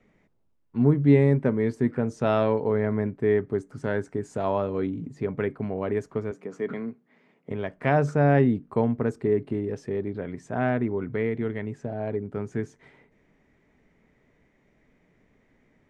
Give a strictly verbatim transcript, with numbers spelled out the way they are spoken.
Muy bien, también estoy cansado. Obviamente, pues tú sabes que es sábado y siempre hay como varias cosas que hacer en, en la casa y compras que hay que hacer y realizar y volver y organizar. Entonces,